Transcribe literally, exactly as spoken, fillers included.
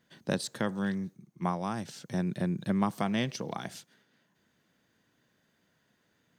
that's covering my life and, and, and my financial life.